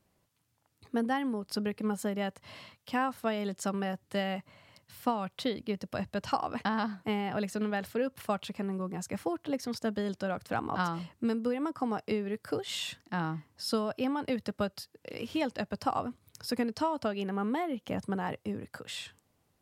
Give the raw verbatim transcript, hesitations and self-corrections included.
Men däremot så brukar man säga att Kaffa är lite som ett eh, fartyg ute på öppet hav. Uh. Eh, och liksom när man väl får upp fart så kan den gå ganska fort och liksom stabilt och rakt framåt. Uh. Men börjar man komma ur kurs uh. så är man ute på ett helt öppet hav. Så kan det ta ett tag innan man märker att man är ur kurs.